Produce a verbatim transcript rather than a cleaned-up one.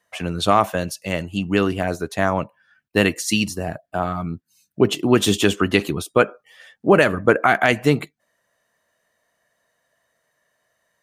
in this offense, and he really has the talent that exceeds that, um, which which is just ridiculous. But whatever. But I, I think